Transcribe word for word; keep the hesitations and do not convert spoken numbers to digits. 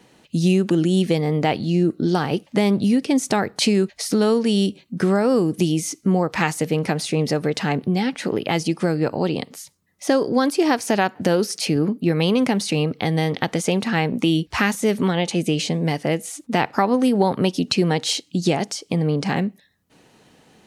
you believe in and that you like, then you can start to slowly grow these more passive income streams over time naturally as you grow your audience. So once you have set up those two, your main income stream, and then at the same time, the passive monetization methods that probably won't make you too much yet in the meantime,